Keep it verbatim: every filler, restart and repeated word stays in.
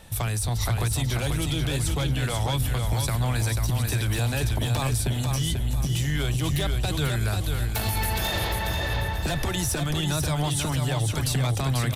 Enfin, les centres aquatiques de l'Aglo deux B soignent leur offre concernant les activités de bien-être. On parle ce midi du yoga paddle. La police a mené une intervention hier au petit matin dans le